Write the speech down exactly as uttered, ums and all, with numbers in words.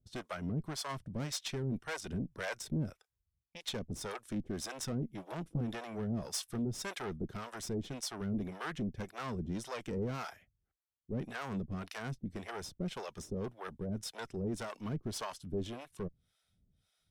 hosted by Microsoft Vice Chair and President Brad Smith. Each episode features insight you won't find anywhere else from the center of the conversation surrounding emerging technologies like A I. Right now on the podcast, you can hear a special episode where Brad Smith lays out Microsoft's vision for